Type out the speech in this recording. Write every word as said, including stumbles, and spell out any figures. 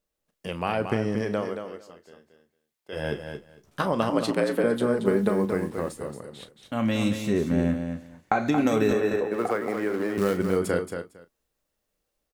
In my opinion, it don't look something that I don't know how much you paid for that joint, but it don't look like it cost that much. I mean, shit, man. I do know that it looks like any other run of the mill tap tap tap.